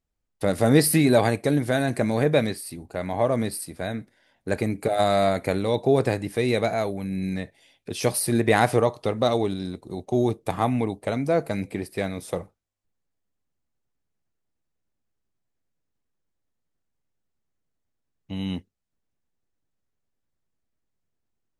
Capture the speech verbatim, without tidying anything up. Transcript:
ف- فميسي لو هنتكلم فعلا كموهبة ميسي وكمهارة ميسي، فاهم؟ لكن ك كاللي هو قوة تهديفية بقى، وان الشخص اللي بيعافر اكتر بقى وال- وقوة تحمل والكلام ده كان كريستيانو الصراحة. امم.